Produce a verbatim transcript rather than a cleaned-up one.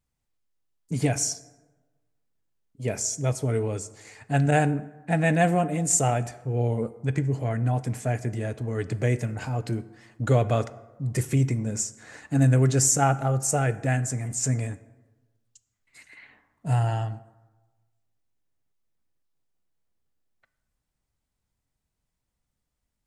Yes. Yes, that's what it was. And then and then everyone inside, or the people who are not infected yet, were debating on how to go about defeating this. And then they were just sat outside dancing and singing. Um,